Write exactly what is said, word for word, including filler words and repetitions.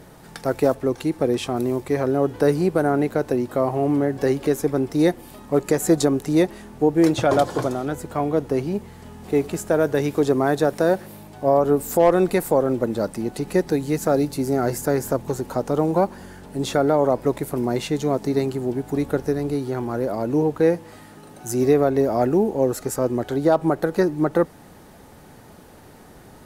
ताकि आप लोग की परेशानियों के हल। और दही बनाने का तरीका, होममेड दही कैसे बनती है और कैसे जमती है वो भी इंशाल्लाह आपको बनाना सिखाऊंगा। दही के किस तरह दही को जमाया जाता है और फ़ौरन के फ़ौरन बन जाती है, ठीक है। तो ये सारी चीज़ें आहिस्ता आहिस्ता आपको सिखाता रहूँगा इंशाल्लाह, और आप लोग की फरमाइशें जो आती रहेंगी वो भी पूरी करते रहेंगे। ये हमारे आलू हो गए, ज़ीरे वाले आलू, और उसके साथ मटर। ये आप मटर के मटर